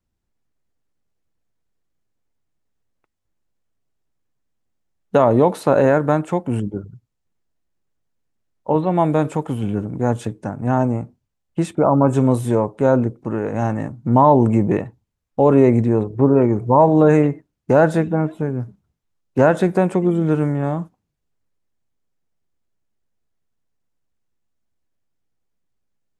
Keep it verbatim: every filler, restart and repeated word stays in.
Ya yoksa eğer ben çok üzülürüm. O zaman ben çok üzülürüm gerçekten. Yani hiçbir amacımız yok. Geldik buraya yani mal gibi. Oraya gidiyoruz, buraya gidiyoruz. Vallahi gerçekten söylüyorum. Gerçekten çok üzülürüm ya.